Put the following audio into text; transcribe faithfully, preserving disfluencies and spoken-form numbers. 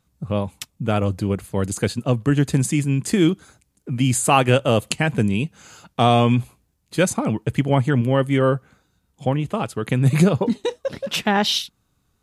Well, that'll do it for a discussion of Bridgerton Season two, the saga of Canthony. Um, Jess Hahn, if people want to hear more of your horny thoughts, where can they go? Trash